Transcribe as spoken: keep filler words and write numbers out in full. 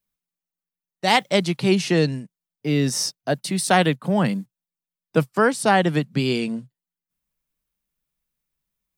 that education is a two-sided coin. The first side of it being